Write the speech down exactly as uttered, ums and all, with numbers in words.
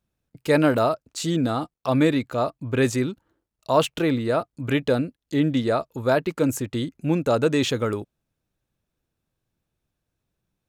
Canada, China, America, Brazil, Australia, Britain, India, Vatican city ಮುಂತಾದ ದೇಶಗಳು